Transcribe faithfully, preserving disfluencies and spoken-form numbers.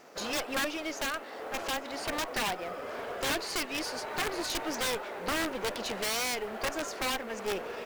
dia, e hoje ele está na fase de somatória. Todos os serviços, todos os tipos de dúvida que tiveram, todas as formas de